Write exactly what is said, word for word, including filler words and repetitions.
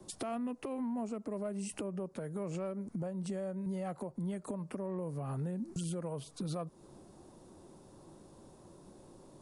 stan, no to może prowadzić to do tego, że będzie niejako niekontrolowany wzrost zadłużenia.